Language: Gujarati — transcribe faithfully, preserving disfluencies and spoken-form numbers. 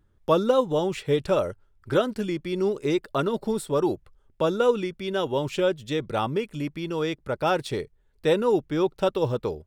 પલ્લવ વંશ હેઠળ, ગ્રંથ લિપિનું એક અનોખું સ્વરૂપ, પલ્લવ લિપિના વંશજ જે બ્રાહ્મિક લિપિનો એક પ્રકાર છે, તેનો ઉપયોગ થતો હતો.